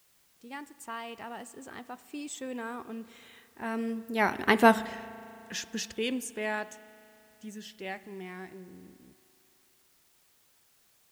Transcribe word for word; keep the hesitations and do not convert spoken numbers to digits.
die ganze Zeit, aber es ist einfach viel schöner und ähm, ja, einfach bestrebenswert, diese Stärken mehr in